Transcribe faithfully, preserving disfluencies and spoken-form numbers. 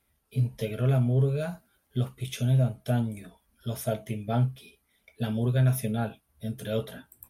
Integró la murga Los Pichones de Antaño, Los Saltimbanquis, La Murga Nacional, entre otras.